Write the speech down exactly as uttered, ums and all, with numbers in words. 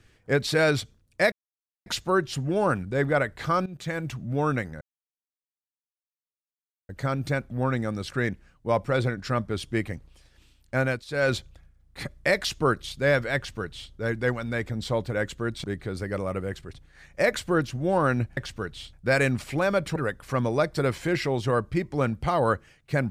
It says, experts warn. They've got a content warning. A content warning on the screen while President Trump is speaking. And it says, experts, they have experts. They, they when they consulted experts because they got a lot of experts. Experts warn experts that inflammatory rhetoric from elected officials or people in power can